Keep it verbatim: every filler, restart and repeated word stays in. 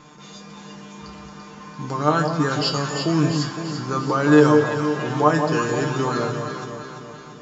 Братья Шахунц заболел, у матери ребенок.